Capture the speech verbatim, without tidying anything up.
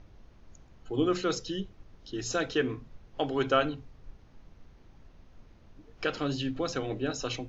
Pour Donoflowski, qui est cinquième en Bretagne, quatre-vingt-dix-huit points, c'est vraiment bien, sachant